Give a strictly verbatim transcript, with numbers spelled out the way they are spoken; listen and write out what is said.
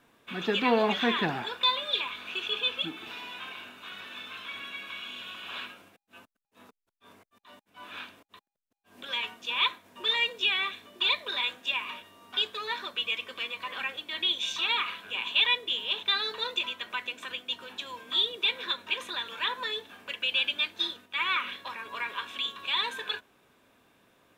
Baca doang mereka. Dua kali ya. Belanja, belanja, dan belanja. Itulah hobi dari kebanyakan orang Indonesia. Gak heran deh kalau mall jadi tempat yang sering dikunjungi dan hampir selalu ramai. Berbeda dengan kita, orang-orang Afrika seperti